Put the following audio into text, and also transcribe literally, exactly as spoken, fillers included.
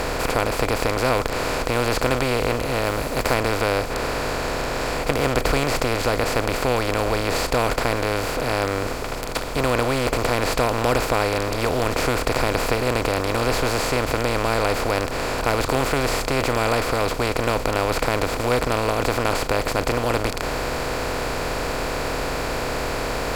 trying to figure things out. You know, there's going to be in, um, a kind of a, an in-between stage, like I said before, you know, where you start kind of, um, you know, in a way you can kind of start modifying your own truth to kind of fit in again. You know, this was the same for me in my life when I was going through this stage of my life where I was waking up and I was kind of working on a lot of different aspects, and I didn't want to be